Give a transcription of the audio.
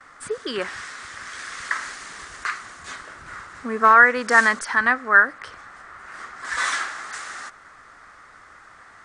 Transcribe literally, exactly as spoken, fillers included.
See, we've already done a ton of work.